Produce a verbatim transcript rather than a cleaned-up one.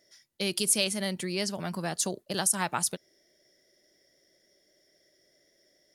øh, G T A San Andreas, hvor man kunne være to. Ellers så har jeg bare spillet